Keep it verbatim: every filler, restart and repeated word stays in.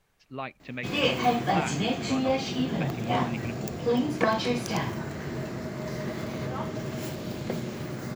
like to make sure that betting more than you can afford. Please watch your step.